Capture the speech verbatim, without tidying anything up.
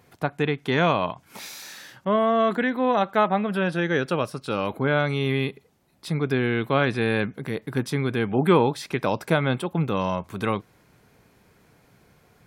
부탁드릴게요. 어, 그리고 아까 방금 전에 저희가 여쭤봤었죠. 고양이 친구들과 이제 그, 그 친구들 목욕 시킬 때 어떻게 하면 조금 더 부드럽게